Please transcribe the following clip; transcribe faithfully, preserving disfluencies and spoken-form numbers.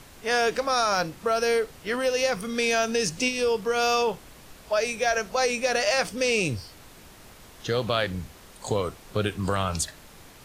Yeah, come on, brother. You're really effing me on this deal, bro. Why you gotta, why you gotta F me? Joe Biden, quote, put it in bronze.